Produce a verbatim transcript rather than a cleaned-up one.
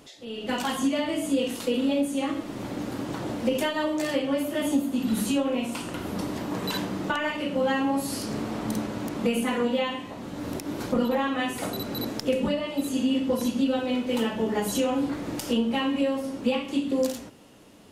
Eh, capacidades y experiencia de cada una de nuestras instituciones para que podamos desarrollar programas que puedan incidir positivamente en la población en cambios de actitud